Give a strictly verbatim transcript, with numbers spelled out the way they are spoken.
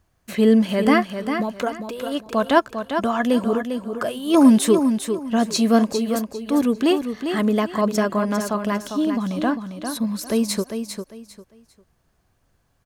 Film हेर्दा म प्रत्येक पटक डरले हुरुकै हुन्छु र जीवनको यस्तो रूपले हामीलाई कब्जा गर्न सक्ला कि भनेर सोच्दै छु।